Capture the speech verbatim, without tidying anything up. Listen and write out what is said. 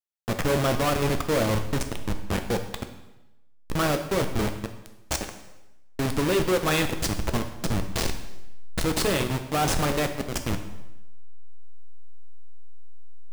I curled my body in a coil, instantly my hope. Smiled forthwith. It was the labor of my infancy upon the things. So saying, he clasped my neck with his feet.